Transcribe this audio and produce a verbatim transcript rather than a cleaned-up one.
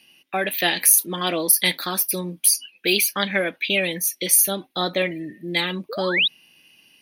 artifacts, models, and costumes based on her appearance is some other Namco